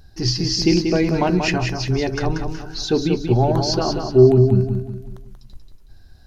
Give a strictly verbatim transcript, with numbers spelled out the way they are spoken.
Es ist Silber im Mannschaftsmehrkampf sowie Bronze am Boden.